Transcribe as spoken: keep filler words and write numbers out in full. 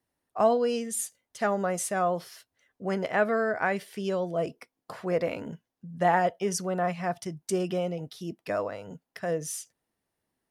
always tell myself whenever I feel like quitting, that is when I have to dig in and keep going, because